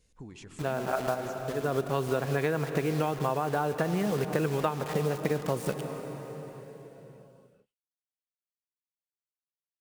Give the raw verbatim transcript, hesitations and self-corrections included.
لا لا لا انت كده بتهزر، احنا كده محتاجين نقعد مع بعض قعده تانية ونتكلم في موضوع احمد حلمي ده، انت كده بتهزر.